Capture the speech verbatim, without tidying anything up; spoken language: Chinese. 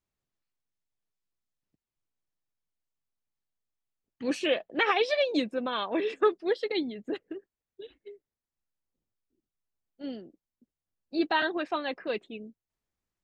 不是，那还是个椅子嘛，我说不是个椅子。嗯，一般会放在客厅。